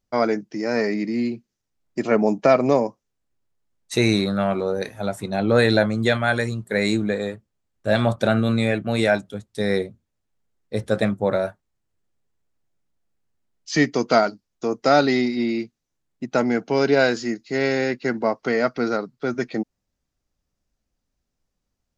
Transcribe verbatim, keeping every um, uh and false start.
la valentía de ir y, y remontar, ¿no? Sí, no, lo de, a la final lo de Lamine Yamal es increíble. Está demostrando un nivel muy alto este, esta temporada. Sí, total, total. Y, y, y también podría decir que, que Mbappé, a pesar pues, de que